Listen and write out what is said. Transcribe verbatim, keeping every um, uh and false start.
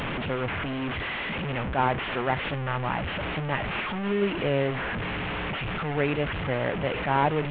to receive, you know, God's direction in our life. And that truly is the greatest prayer, that God would